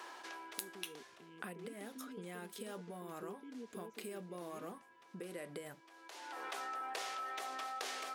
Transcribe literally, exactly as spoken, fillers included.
Adek nyaki aboro, poki aboro, bed adek.